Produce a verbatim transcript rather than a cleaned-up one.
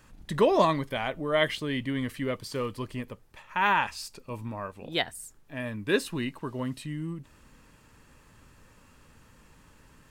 To go along with that, we're actually doing a few episodes looking at the past of Marvel. Yes. And this week, we're going to